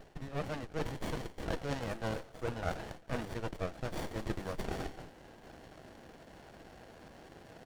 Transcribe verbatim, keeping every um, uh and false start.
你说那你这是一百多年的孙来，那你这个短暂时间就比较长。